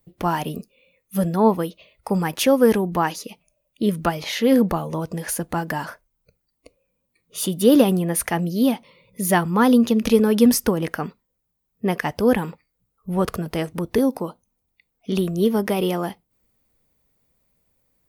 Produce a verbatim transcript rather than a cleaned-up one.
парень в новой кумачевой рубахе и в больших болотных сапогах. Сидели они на скамье за маленьким треногим столиком, на котором, воткнутая в бутылку, лениво горела